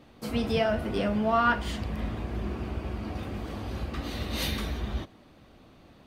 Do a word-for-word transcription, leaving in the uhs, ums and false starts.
Video if you didn't watch.